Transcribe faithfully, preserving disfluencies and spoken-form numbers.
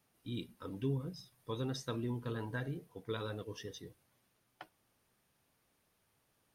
I, ambdues, poden establir un calendari o pla de negociació.